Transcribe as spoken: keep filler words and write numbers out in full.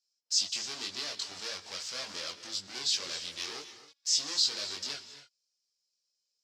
Si tu veux m'aider à trouver un coiffeur, mets un pouce bleu sur la vidéo, sinon cela veut dire